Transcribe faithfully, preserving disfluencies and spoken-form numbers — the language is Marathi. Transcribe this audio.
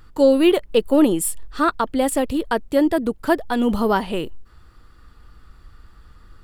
कोविड एकोणीस हा आपल्यासाठी अत्यंत दुःखद अनुभव आहे.